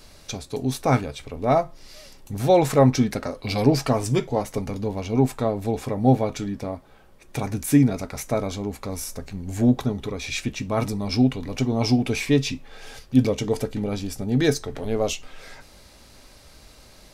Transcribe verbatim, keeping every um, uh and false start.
Czas to ustawiać, prawda? Wolfram, czyli taka żarówka, zwykła, standardowa żarówka, wolframowa, czyli ta tradycyjna, taka stara żarówka z takim włóknem, która się świeci bardzo na żółto. Dlaczego na żółto świeci i dlaczego w takim razie jest na niebiesko? Ponieważ